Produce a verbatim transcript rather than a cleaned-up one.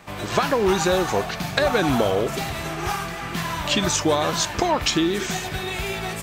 valoriser votre événement, qu'il soit sportif